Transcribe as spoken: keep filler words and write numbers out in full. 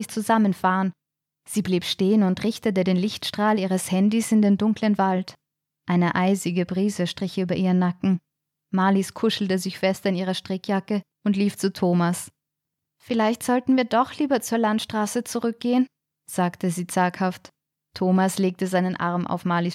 zusammenfahren. Sie blieb stehen und richtete den Lichtstrahl ihres Handys in den dunklen Wald. Eine eisige Brise strich über ihren Nacken. Marlies kuschelte sich fest in ihrer Strickjacke und lief zu Thomas. »Vielleicht sollten wir doch lieber zur Landstraße zurückgehen«, sagte sie zaghaft. Thomas legte seinen Arm auf Marlies